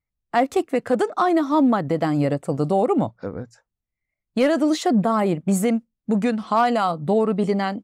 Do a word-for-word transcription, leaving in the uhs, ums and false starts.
erkek ve kadın aynı ham maddeden yaratıldı, doğru mu? Evet. Yaratılışa dair bizim bugün hala doğru bilinen